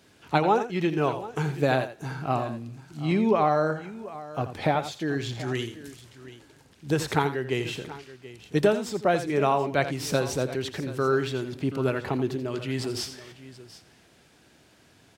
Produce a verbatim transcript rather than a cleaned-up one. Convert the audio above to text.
I want you to know that um, you are a pastor's dream, this congregation. It doesn't surprise me at all when Becky says that there's conversions, people that are coming to know Jesus.